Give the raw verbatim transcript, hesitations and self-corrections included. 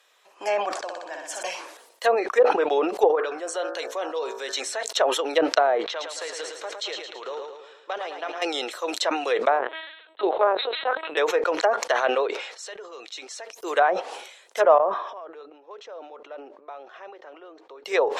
Nghe một tổng hợp ngắn sau đây. Theo nghị quyết mười bốn của Hội đồng Nhân dân thành phố Hà Nội về chính sách trọng dụng nhân tài trong xây dựng phát triển thủ đô, ban hành năm hai nghìn không trăm mười ba, thủ khoa xuất sắc nếu về công tác tại Hà Nội sẽ được hưởng chính sách ưu đãi. Theo đó, họ được hỗ trợ một lần bằng hai mươi tháng lương tối thiểu